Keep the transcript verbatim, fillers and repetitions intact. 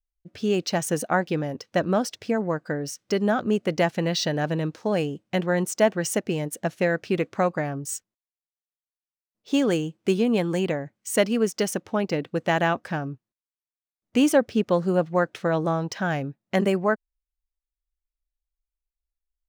P H S's argument that most peer workers did not meet the definition of an employee and were instead recipients of therapeutic programs. Healy, the union leader, said he was disappointed with that outcome. These are people who have worked for a long time, and they work